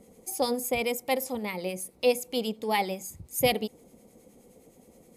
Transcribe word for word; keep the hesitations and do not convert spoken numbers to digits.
Son seres personales, espirituales, servicios.